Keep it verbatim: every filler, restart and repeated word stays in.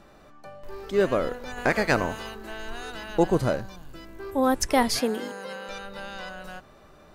কি ব্যাপার, একা কেন? ও কোথায়? ও আজকে আসেনি।